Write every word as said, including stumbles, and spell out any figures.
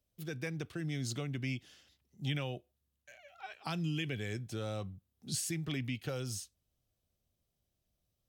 that then the premium is going to be, you know, unlimited uh, simply because